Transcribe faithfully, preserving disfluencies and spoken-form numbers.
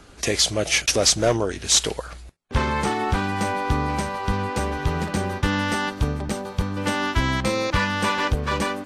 It takes much less memory to store.